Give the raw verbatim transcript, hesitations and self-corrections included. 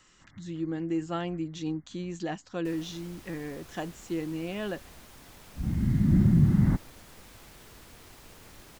du human design, des Gene Keys, l'astrologie euh, traditionnelle.